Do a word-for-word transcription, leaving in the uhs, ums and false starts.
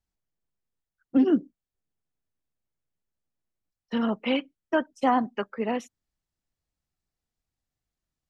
うん。そう、ペットちゃんと暮らし